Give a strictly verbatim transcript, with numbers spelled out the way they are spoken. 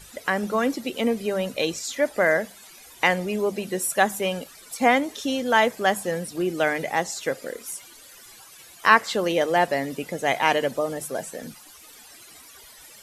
I'm going to be interviewing a stripper, and we will be discussing ten key life lessons we learned as strippers. Actually eleven, because I added a bonus lesson.